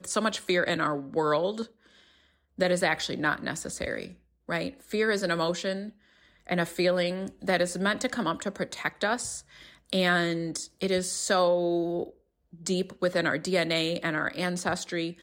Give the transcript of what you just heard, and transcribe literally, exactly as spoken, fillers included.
so much fear in our world that is actually not necessary, right? Fear is an emotion and a feeling that is meant to come up to protect us. And it is so deep within our D N A and our ancestry